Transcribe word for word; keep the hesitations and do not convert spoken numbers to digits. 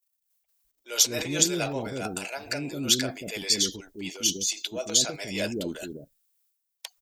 Los nervios de la bóveda arrancan de unos capiteles esculpidos situados a media altura.